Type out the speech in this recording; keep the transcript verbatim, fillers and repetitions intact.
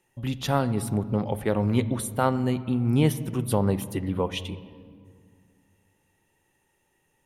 obliczalnie smutną ofiarą nieustannej i niestrudzonej wstydliwości.